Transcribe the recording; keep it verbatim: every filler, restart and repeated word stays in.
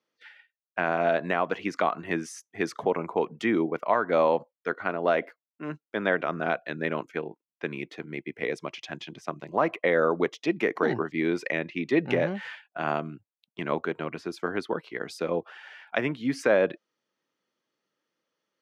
Uh, now that he's gotten his his quote unquote due with Argo, they're kind of like, mm, been there, done that, and they don't feel the need to maybe pay as much attention to something like Air, which did get great mm. reviews, and he did mm-hmm. get um, you know, good notices for his work here. So I think you said